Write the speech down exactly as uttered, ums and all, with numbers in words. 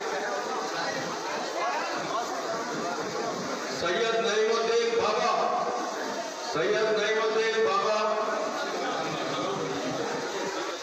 Syed Naimuddin Baba, Syed Naimuddin Baba.